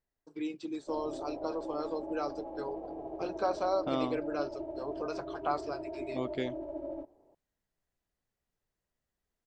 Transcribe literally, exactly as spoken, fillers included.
Green chilli sauce, हल्का सा soya sauce भी डाल सकते हो, हल्का सा हाँ। विनेगर भी डाल सकते हो थोड़ा सा खटास लाने के लिए। ओके।